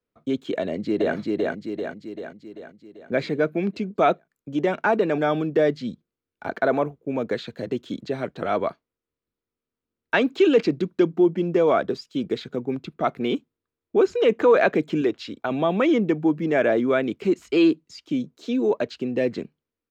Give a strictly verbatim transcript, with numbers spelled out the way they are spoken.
yake a Najeriya. Gashaka-Gumti Park gidan adana namun daji a ƙaramar hukumar Gashaka da ke jihar Taraba. An killace duk dabbobin dawa da suke Gashaka-Gumti Park ne? Wasu ne kawai aka killace, amma manyan dabbobi na rayuwa ne kai tsaye suke kiwo a cikin dajin.